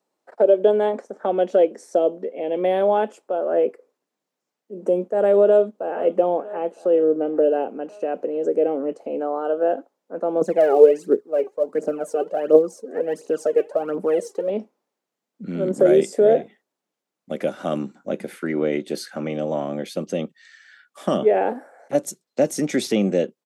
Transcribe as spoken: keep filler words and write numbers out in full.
could have done that because of how much like subbed anime I watch, but like I think that I would have, but I don't actually remember that much Japanese. Like I don't retain a lot of it. It's almost like I always re- like focus on the subtitles, and it's just like a tone of voice to me. Mm, I'm so right, used to right. it. Like a hum, like a freeway just humming along or something. Huh. Yeah. That's that's interesting that